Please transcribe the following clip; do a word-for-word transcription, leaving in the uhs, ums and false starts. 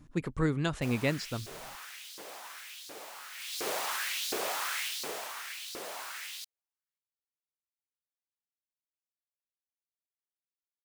we could prove nothing against them.